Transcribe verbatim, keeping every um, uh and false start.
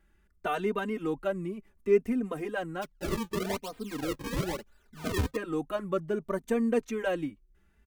तालिबानी लोकांनी तेथील महिलांना तरुण करण्यापासून रोखल्यावर मला त्या लोकांबद्दल प्रचंड चीड आली.